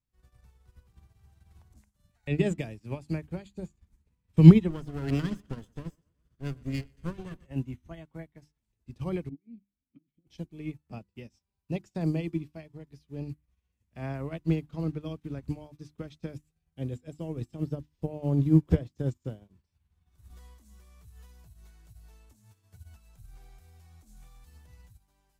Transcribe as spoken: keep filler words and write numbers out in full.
And yes, guys, it was my crash test. For me, that was a very nice crash test with the toilet and the firecrackers. The toilet win, unfortunately, but yes. Next time, maybe the firecrackers win. Uh, write me a comment below if you like more of this crash test. And as, as always, thumbs up for new crash tests. And